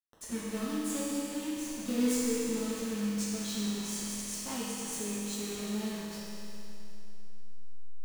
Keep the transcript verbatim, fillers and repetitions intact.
The Roman centipedes gaze with northern expressionist space to selection around.